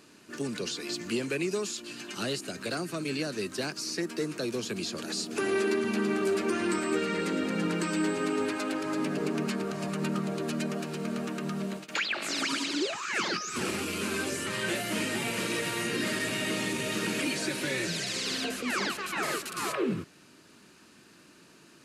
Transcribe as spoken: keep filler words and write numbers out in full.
punto seis. Bienvenidos a esta gran familia de ya setenta y dos emisoras.